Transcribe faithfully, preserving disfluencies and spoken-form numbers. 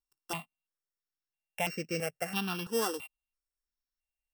Käsitin, että hän oli huolissaan.